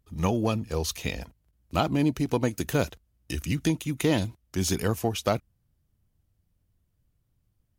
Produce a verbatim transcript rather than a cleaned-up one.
No one else can. Not many people make the cut. If you think you can, visit air force dot com.